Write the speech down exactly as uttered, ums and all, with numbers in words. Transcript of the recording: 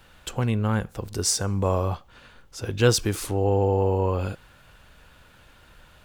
twenty-ninth of December, so just before